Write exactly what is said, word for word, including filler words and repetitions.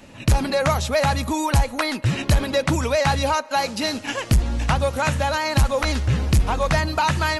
Them in the rush where I be cool like wind. Them in the cool where I be hot like gin. I go cross the line, I go win. I go bend back my